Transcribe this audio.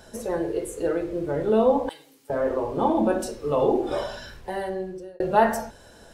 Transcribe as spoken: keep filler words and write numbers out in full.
And it's written very low, very low, no, but low. And uh, but